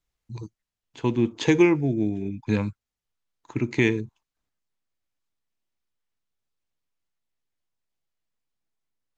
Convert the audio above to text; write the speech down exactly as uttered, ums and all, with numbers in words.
뭐 저도 책을 보고 그냥 그렇게,